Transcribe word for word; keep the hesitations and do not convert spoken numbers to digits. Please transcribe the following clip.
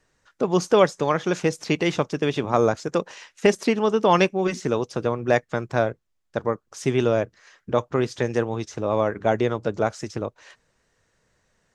তো বুঝতে পারছি তোমার আসলে ফেজ থ্রিটাই সবচেয়ে বেশি ভালো লাগছে। তো ফেজ থ্রির মধ্যে তো অনেক মুভি ছিল বুঝছো, যেমন ব্ল্যাক প্যান্থার, তারপর সিভিল ওয়ার, ডক্টর স্ট্রেঞ্জের মুভি ছিল, আবার গার্ডিয়ান অফ দ্য গ্যালাক্সি ছিল।